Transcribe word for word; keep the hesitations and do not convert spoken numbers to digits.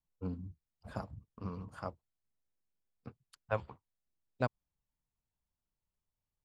อืมครับอืมครับแล้วแล้ว